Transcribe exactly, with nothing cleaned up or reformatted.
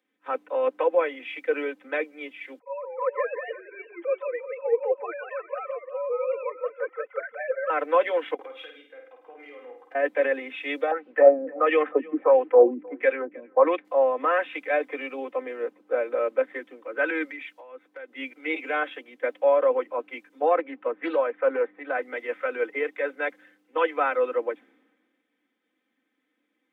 Hát a tavaly is sikerült megnyissuk. Már nagyon sokat segített a kamionok elterelésében, de nagyon sok buszautóval sikerült falut. A másik elkerülő út, amiről beszéltünk az előbb is, az pedig még rásegített arra, hogy akik Margita, Zilaj felől, Szilágy megye felől érkeznek, Nagyváradra vagy